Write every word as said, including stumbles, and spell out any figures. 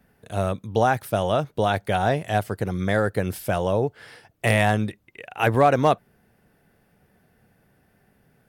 uh, black fella, black guy, African-American fellow. And I brought him up.